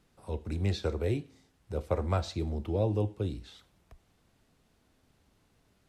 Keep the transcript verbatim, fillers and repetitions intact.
el primer servei de farmàcia mutual del país.